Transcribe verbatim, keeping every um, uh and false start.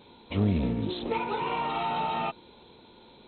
dreams.